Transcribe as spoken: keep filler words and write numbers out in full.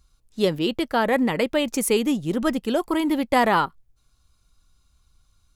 என் வீட்டுக்காரர் நடைப்பயிற்சி செய்து இருபது கிலோ குறைந்து விட்டாரா!